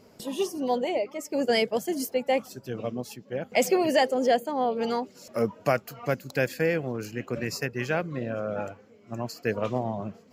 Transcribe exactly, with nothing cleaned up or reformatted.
Je veux juste vous demander, qu'est-ce que vous en avez pensé du spectacle ? C'était vraiment super. Est-ce que vous vous attendiez à ça en venant ? euh, pas, tout, pas tout à fait, je les connaissais déjà, mais euh, non, non, c'était vraiment... Euh...